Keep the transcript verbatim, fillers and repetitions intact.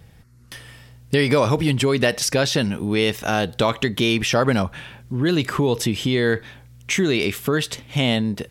There you go. I hope you enjoyed that discussion with uh, Doctor Gabe Charbonneau. Really cool to hear truly a first-hand